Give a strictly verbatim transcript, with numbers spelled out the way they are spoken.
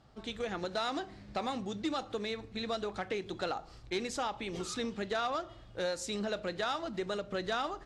කිකෝ හැමදාම තමන් බුද්ධිමත්ව මේ පිළිබඳව කටයුතු කළා. ඒ නිසා අපි මුස්ලිම් ප්‍රජාව, සිංහල ප්‍රජාව, දෙමළ ප්‍රජාව